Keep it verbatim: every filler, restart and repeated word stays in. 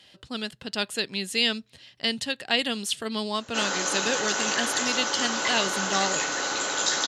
Plymouth Patuxent Museum and took items from a Wampanoag exhibit worth an estimated ten thousand dollars.